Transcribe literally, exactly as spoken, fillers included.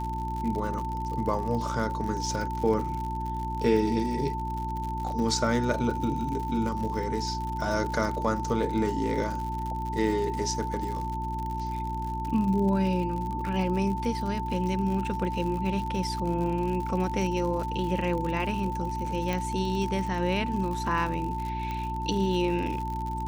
Bueno, vamos a comenzar por, eh, como saben la- la- la- las mujeres, cada, cada cuánto le, le llega eh, ese periodo. Bueno, realmente eso depende mucho porque hay mujeres que son, como te digo, irregulares, entonces ellas sí de saber no saben. Y